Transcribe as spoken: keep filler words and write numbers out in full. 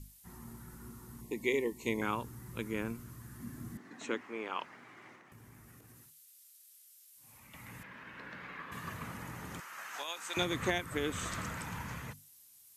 The gator came out again to check me out. Well, it's another catfish.